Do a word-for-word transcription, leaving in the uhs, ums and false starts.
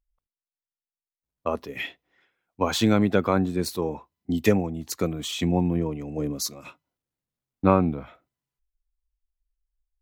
はて、わしが見た感じですと、似ても似つかぬ指紋のように思えますが。なんだ。